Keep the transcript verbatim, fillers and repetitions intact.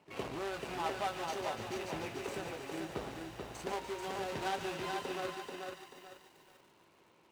Word from my partner, show up, bitch, make it simple, dude. Smoking on that ganja,